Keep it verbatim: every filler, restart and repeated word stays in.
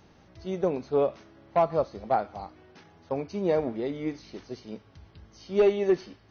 机动车发票使用办法从今年五月一日起执行，七月一日起